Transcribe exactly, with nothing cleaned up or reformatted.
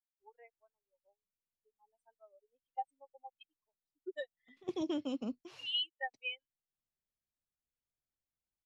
ocurre, bueno, yo con mi hermana salvadoreña, que casi no como tico. Y también